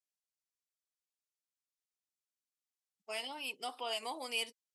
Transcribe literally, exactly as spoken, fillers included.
Bueno, y nos podemos unir